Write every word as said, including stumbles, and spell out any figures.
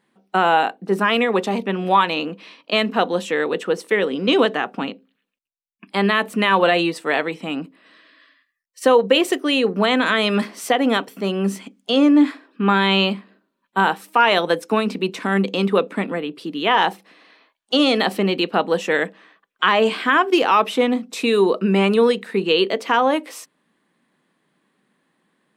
uh, designer, which I had been wanting, and publisher, which was fairly new at that point. And that's now what I use for everything. So basically, when I'm setting up things in my uh, file that's going to be turned into a print-ready P D F in Affinity Publisher, I have the option to manually create italics.